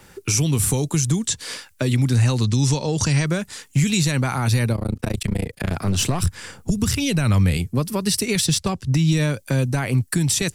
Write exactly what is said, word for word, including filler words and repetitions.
zonder focus doet. Uh, je moet een helder doel voor ogen hebben. Jullie zijn bij A S R daar een tijdje mee uh, aan de slag. Hoe begin je daar nou mee? Wat, wat is de eerste stap die je uh, daarin kunt zetten?